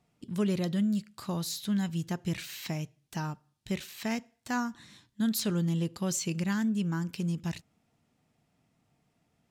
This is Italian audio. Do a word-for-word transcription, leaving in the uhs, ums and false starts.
volere ad ogni costo una vita perfetta, perfetta non solo nelle cose grandi ma anche nei particolari.